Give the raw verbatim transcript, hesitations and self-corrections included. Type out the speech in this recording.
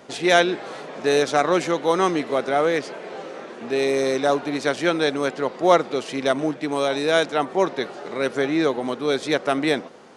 De desarrollo económico a través de la utilización de nuestros puertos y la multimodalidad del transporte, referido, como tú decías también,